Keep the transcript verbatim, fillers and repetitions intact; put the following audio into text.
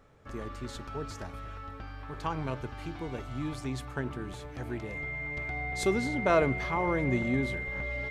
The I T support staff here. We're talking about the people that use these printers every day. So this is about empowering the user.